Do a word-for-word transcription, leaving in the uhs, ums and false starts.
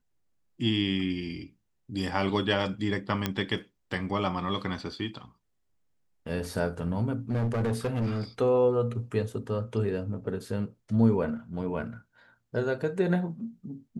y, y es algo ya directamente que tengo a la mano lo que necesito. Exacto, no, me, me parece genial todo tus piensos, todas tus ideas, me parecen muy buenas, muy buenas. ¿Verdad que tienes